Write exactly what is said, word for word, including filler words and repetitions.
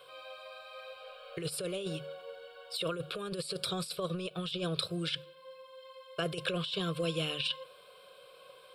Le soleil, sur le point de se transformer en géante rouge, va déclencher un voyage.